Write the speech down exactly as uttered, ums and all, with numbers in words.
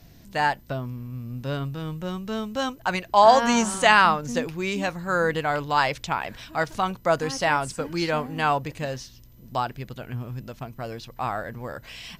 That boom, boom, boom, boom, boom, boom. I mean, all oh, these sounds that we have heard in our lifetime are Funk Brothers sounds, but we don't know because a lot of people don't know who the Funk Brothers are and were.